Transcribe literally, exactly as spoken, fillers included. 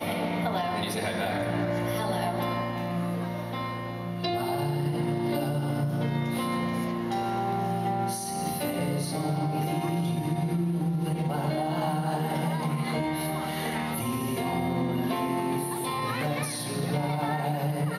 Hello. And you say hi back. Hello. My love, see the face only you in my life. The only thing that's right.